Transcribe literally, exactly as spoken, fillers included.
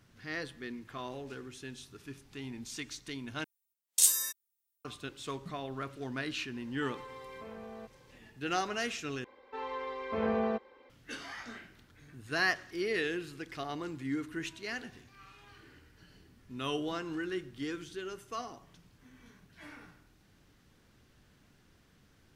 has been called ever since the fifteen and sixteen hundreds, Protestant so-called Reformation in Europe, denominationalism. That is the common view of Christianity. No one really gives it a thought.